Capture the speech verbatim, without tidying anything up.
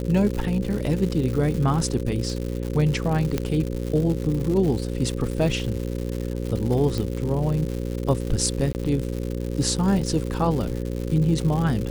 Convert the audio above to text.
No painter ever did a great masterpiece when trying to keep all the rules of his profession, the laws of drawing, of perspective, the science of colour, in his mind.